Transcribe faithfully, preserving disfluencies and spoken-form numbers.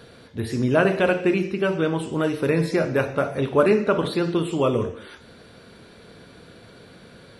De similares características vemos una diferencia de hasta el cuarenta por ciento en su valor.